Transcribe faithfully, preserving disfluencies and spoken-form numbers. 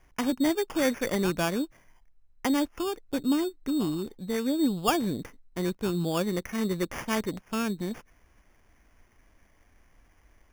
I had never cared for anybody, and I thought it might be there really wasn't anything more than a kind of excited fondness.